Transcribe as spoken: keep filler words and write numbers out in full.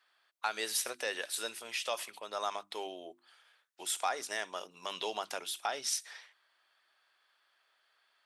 A mesma estratégia. A Suzanne von Richthofen, quando ela matou os pais, né, mandou matar os pais,